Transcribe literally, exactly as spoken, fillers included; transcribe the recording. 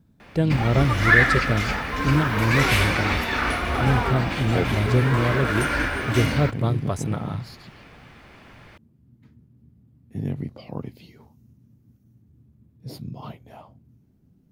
ᱢᱤᱫᱴᱟᱝ ᱢᱟᱨᱟᱝ ᱦᱤᱨᱟᱹ ᱪᱮᱛᱟᱱ ᱤᱧᱟᱹᱜ ᱢᱚᱱᱮ ᱛᱟᱦᱮᱸ ᱠᱟᱱᱟ, ᱢᱮᱱᱠᱷᱟᱱ ᱤᱧᱟᱹᱜ ᱱᱚᱡᱚᱨ ᱱᱚᱣᱟ ᱞᱟᱹᱜᱤᱫ ᱡᱚᱛᱷᱟᱛ ᱵᱟᱝ ᱯᱟᱥᱱᱟᱜᱼᱟ ᱾ And every part of you is mine now.